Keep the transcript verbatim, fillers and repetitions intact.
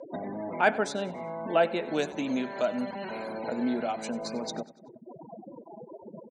I personally like it with the mute button, or the mute option, so let's go.